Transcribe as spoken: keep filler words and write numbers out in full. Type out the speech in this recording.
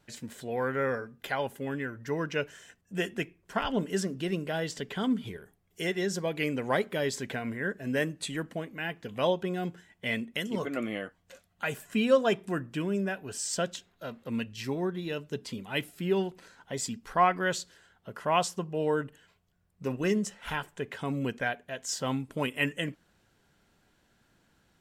from Florida or California or Georgia. The, the problem isn't getting guys to come here. It is about getting the right guys to come here. And then to your point, Mac, developing them and, and keeping look, them here. I feel like we're doing that with such a, a majority of the team. I feel I see progress across the board. The wins have to come with that at some point. And, and